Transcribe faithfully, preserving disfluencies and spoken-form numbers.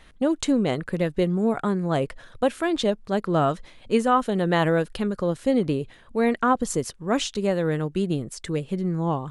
No two men could have been more unlike, but friendship, like love, is often a matter of chemical affinity, wherein opposites rush together in obedience to a hidden law.